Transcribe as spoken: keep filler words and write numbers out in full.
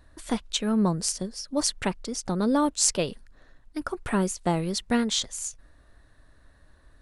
Manufacture of monsters was practiced on a large scale and comprised various branches.